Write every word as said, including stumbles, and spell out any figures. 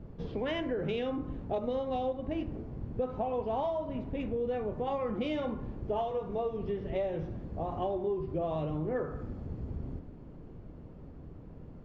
slander him among all the people, because all these people that were following him thought of Moses as uh, almost God on earth.